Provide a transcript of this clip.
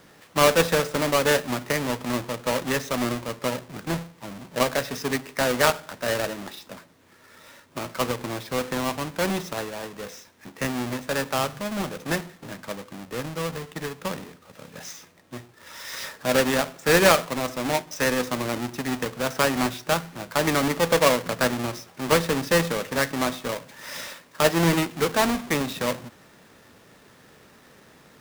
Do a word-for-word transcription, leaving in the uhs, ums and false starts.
まあ、私はその場で、まあ、天国のこと、イエス様のことを、ね、お明かしする機会が与えられました。まあ、家族の昇天は本当に幸いです。天に召された後もですね、家族に伝道できるということです。ね、ハレルヤ。それではこの朝も聖霊様が導いてくださいました神の御言葉を語ります。ご一緒に聖書を開きましょう。はじめにルカの福音書